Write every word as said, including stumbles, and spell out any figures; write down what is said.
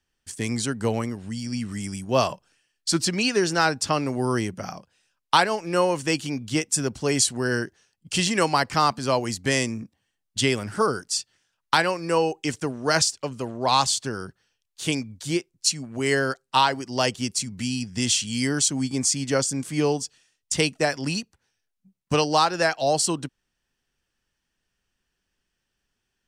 things are going really, really well. So to me, there's not a ton to worry about. I don't know if they can get to the place where, because, you know, my comp has always been Jalen Hurts. I don't know if the rest of the roster can get to where I would like it to be this year so we can see Justin Fields take that leap. But a lot of that also depends.